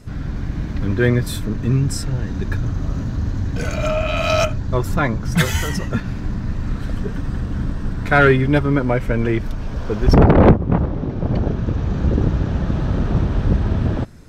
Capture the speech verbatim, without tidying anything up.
I'm doing this from inside the car. Oh, thanks. That's, that's what... Carrie, you've never met my friend Leaf, but this